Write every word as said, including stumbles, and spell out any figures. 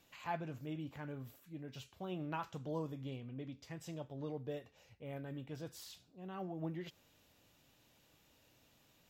habit of maybe kind of, you know, just playing not to blow the game and maybe tensing up a little bit. And I mean, because it's, you know, when you're just